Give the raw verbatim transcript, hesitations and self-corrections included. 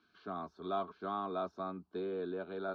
chance, l'argent, la santé, les relations.